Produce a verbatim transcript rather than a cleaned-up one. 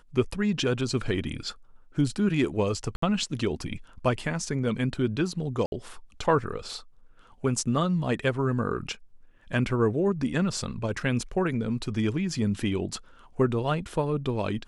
the three judges of Hades, whose duty it was to punish the guilty by casting them into a dismal gulf, Tartarus, whence none might ever emerge, and to reward the innocent by transporting them to the Elysian fields, where delight followed delight